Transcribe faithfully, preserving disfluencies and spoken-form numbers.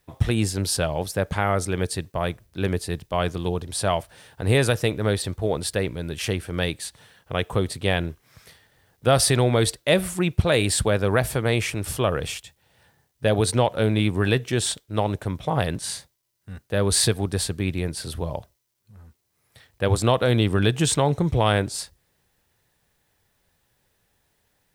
please themselves. Their power is limited by limited by the Lord himself. And here's, I think, the most important statement that Schaeffer makes, and I quote again. Thus, in almost every place where the Reformation flourished, there was not only religious non-compliance, hmm. there was civil disobedience as well. Hmm. There was not only religious non-compliance,